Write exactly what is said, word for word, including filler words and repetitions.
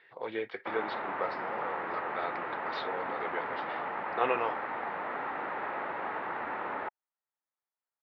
Oye, te pido disculpas, ¿no? La verdad, lo que pasó no debió haber. No, no, no.